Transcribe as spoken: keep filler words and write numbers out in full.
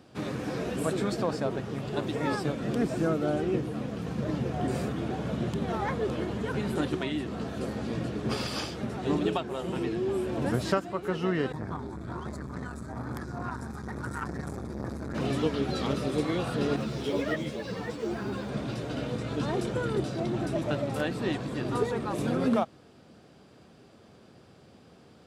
Почувствовал себя таким? Аппетит. Все. Ну все, да. Что еще поедет? Ну, в дебат надо победить. Да сейчас покажу я тебе. А что это?